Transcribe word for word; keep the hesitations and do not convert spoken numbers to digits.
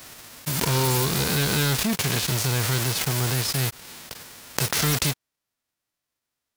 oh, there, there are a few traditions that I've heard this from where they say the true teacher